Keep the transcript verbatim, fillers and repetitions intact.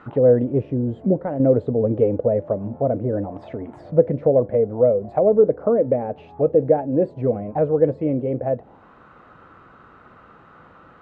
Popularity issues more kind of noticeable in gameplay from what I'm hearing on the streets. The controller paved roads. However, the current batch, what they've got in this joint, as we're going to see in gamepad